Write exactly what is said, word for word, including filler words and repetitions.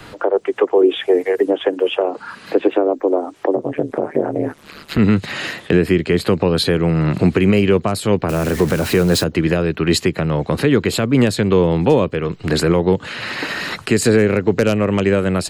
Que repito, pois que, que viña sendo xa desexada pola, pola conxunta da ciudadanía. Uh-huh. É dicir, que isto pode ser un, un primeiro paso para a recuperación desa actividade turística no concello, que xa viña sendo boa, pero desde logo que se recupera a normalidade nas